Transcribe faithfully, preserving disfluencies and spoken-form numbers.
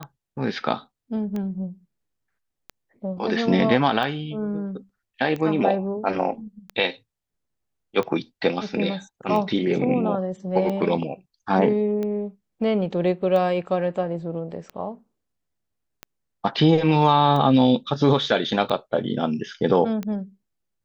そうですか。うん、うん、うん。そうそうですね。で、私も、まあ、ライブ、うん。ライブあ、にも、ライブあの、え、よく行ってま行すね。きます。あの、あ、そ ティーエム も、うなんです小袋ね。も。へはい。え。年にどれくらい行かれたりするんですか？まあ、ティーエム は、あの、活動したりしなかったりなんですけど、うん、うん。